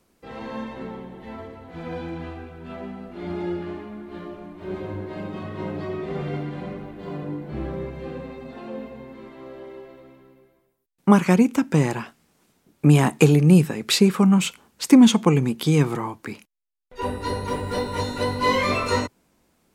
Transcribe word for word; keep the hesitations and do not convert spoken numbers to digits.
Μαργαρίτα Πέρα, μια Ελληνίδα υψήφωνος στη μεσοπολεμική Ευρώπη.